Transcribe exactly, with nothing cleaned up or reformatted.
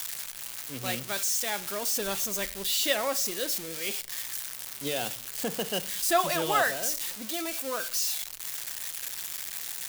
mm-hmm. like, about to stab girls to death. I was like, well, shit, I want to see this movie. Yeah. So it worked. The gimmick works.